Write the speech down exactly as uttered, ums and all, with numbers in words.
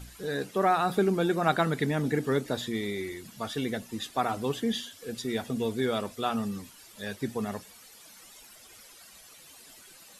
Ε, τώρα, αν θέλουμε λίγο να κάνουμε και μια μικρή προέκταση, Βασίλη, για τις παραδόσεις έτσι, αυτών των δύο αεροπλάνων ε, τύπων αεροπλάνων.